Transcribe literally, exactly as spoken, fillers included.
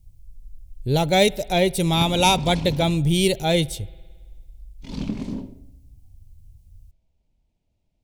लगैत अछि मामला बड्ड गम्भीर अछि।